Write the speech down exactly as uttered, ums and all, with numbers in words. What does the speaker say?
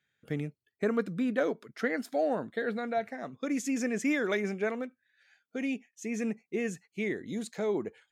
opinion. Hit them with the Be Dope. Transform. cares none dot com. Hoodie season is here, ladies and gentlemen. Hoodie season is here. Use code